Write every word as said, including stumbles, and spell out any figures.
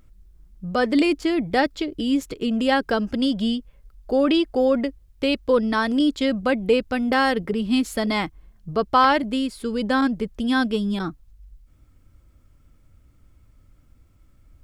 बदले च, Dutch east India company गी कोड़िकोड ते पोन्नानी च बड्डे भंडार गृहें सनै बपार दी सुविधां दित्तियां गेइयां।